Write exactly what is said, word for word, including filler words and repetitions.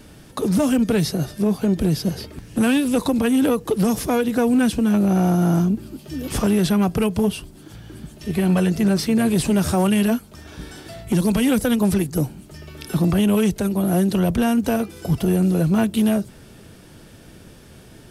Dos empresas, dos empresas. Dos compañeros, dos fábricas. Una es una fábrica que se llama Propos, que queda en Valentín Alsina, que es una jabonera. Y los compañeros están en conflicto. Los compañeros hoy están adentro de la planta, custodiando las máquinas.